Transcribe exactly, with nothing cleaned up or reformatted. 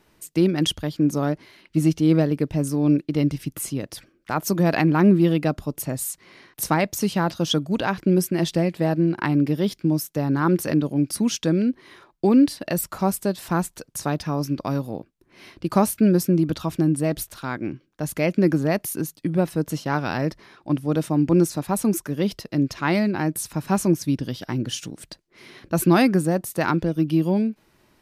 dem entsprechen soll, wie sich die jeweilige Person identifiziert. Dazu gehört ein langwieriger Prozess. Zwei psychiatrische Gutachten müssen erstellt werden, ein Gericht muss der Namensänderung zustimmen und es kostet fast zweitausend Euro. Die Kosten müssen die Betroffenen selbst tragen. Das geltende Gesetz ist über vierzig Jahre alt und wurde vom Bundesverfassungsgericht in Teilen als verfassungswidrig eingestuft. Das neue Gesetz der Ampelregierung